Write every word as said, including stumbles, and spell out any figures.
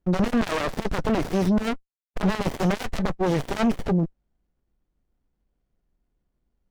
Donem nou al seu catolicisme evolucionarà cap a posicions comunistes.